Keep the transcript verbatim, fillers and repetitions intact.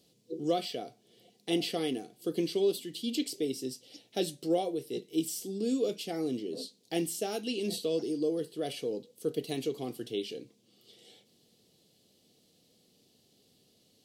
Russia, and China for control of strategic spaces has brought with it a slew of challenges and sadly installed a lower threshold for potential confrontation.